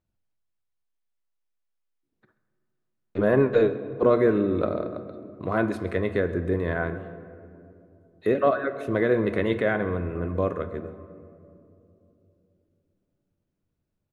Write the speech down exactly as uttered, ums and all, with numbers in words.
بما ان راجل آه، مهندس ميكانيكا قد الدنيا يعني، ايه رأيك في مجال الميكانيكا يعني من من بره كده؟